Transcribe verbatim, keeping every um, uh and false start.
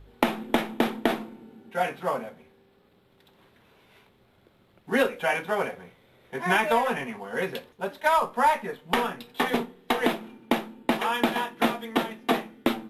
Try to throw it at me. Really, try to throw it at me. It's not going anywhere, is it? Let's go, practice. One, two, three. I'm not dropping my stick.